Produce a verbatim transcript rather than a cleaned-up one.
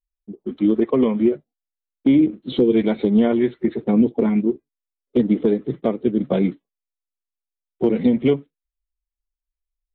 los cultivos de Colombia y sobre las señales que se están mostrando en diferentes partes del país. Por ejemplo,